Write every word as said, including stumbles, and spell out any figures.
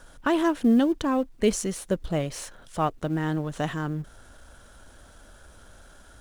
"I have no doubt this is the place," thought the man with the ham.